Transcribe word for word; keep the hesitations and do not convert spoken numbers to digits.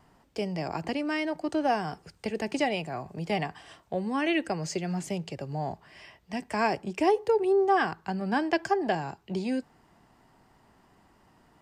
ってんだよ、当たり前のことだ、売ってるだけじゃねえかよみたいな思われるかもしれませんけども、なんか意外とみんなあのなんだかんだ理由